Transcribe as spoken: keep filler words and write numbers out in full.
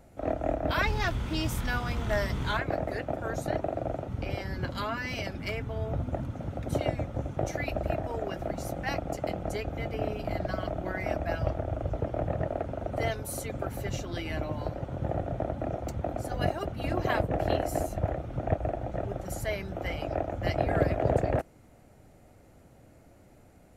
I have peace knowing that I'm a good person and I am able to treat people with respect and dignity and not worry about them superficially at all. So I hope you have peace with the same thing that you're able to